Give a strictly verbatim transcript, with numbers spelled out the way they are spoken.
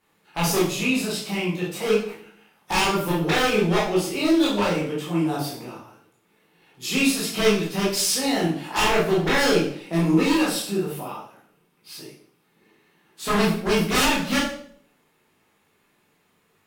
I say Jesus came to take out of the way what was in the way between us and God. Jesus came to take sin out of the way and lead us to the Father. See? So we've, we've got to get